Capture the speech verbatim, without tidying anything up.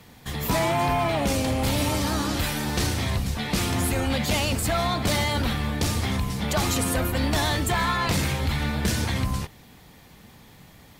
Zuma Jane told them, don't you surf in the dark.